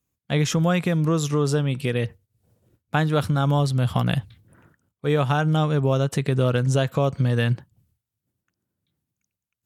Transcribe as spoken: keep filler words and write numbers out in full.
اگه شمایی که امروز روزه میگیره، پنج وقت نماز میخونه و یا هر نوع عبادتی که دارن، زکات میدن،